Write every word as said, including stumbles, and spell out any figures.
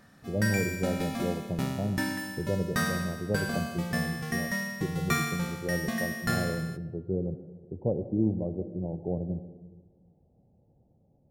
Because I know what it's like once you overcome the pain. They've done a bit in Denmark, there's other countries now, you know, giving the middle things as well, like Bolsonaro in Brazil, and there's quite a few of them are just, you know, going against